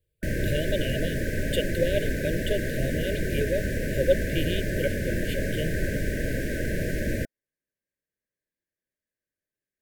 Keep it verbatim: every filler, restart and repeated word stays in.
धामनाम चत्वारि पञ्चधामानि एव भवद्भिः द्रष्टुं शक्यन्ते।